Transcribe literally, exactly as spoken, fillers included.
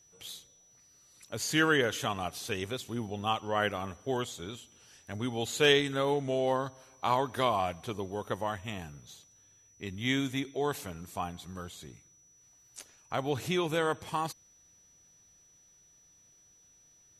Assyria shall not save us. We will not ride on horses, and we will say no more, our God, to the work of our hands. In you the orphan finds mercy. I will heal their apostasy.